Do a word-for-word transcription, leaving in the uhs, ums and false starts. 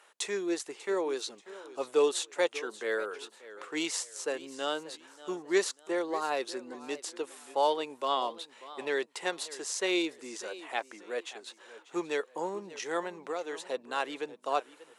Two is the heroism of those stretcher-bearers, priests and nuns who risked their lives in the midst of falling bombs in their attempts to save these unhappy wretches, whom their own German brothers had not even thought